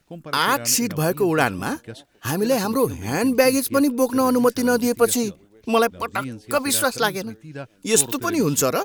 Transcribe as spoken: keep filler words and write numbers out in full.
आठ सिट भएको उडानमा हामीलाई हाम्रो ह्यान्ड ब्यागेज पनि बोक्न अनुमति नदिएपछि मलाई पटक्क विश्वास लागेन। यस्तो पनि हुन्छ र?